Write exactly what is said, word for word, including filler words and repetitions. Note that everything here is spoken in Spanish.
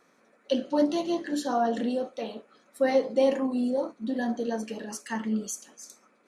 El puente que cruzaba el río Ter fue derruido durante las guerras carlistas.